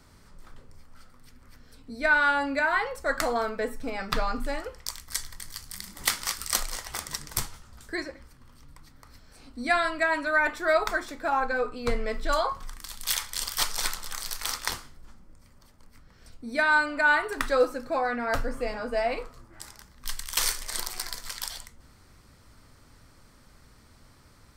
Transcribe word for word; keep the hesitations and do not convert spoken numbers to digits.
Young Guns for Columbus, Cam Johnson. Cruiser. Young Guns Retro for Chicago, Ian Mitchell. Young Guns of Joseph Coronar for San Jose.